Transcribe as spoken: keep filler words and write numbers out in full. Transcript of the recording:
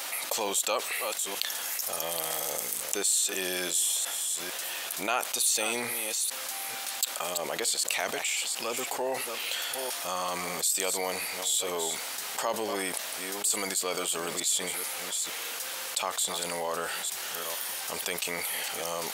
closed up. Uh, this is not the same. Um, I guess it's cabbage leather coral. Um, it's the other one. So probably some of these leathers are releasing toxins in the water. I'm thinking um,